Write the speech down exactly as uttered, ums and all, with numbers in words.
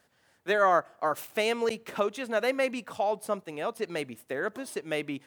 There are, are family coaches. Now, they may be called something else. It may be therapists. It may be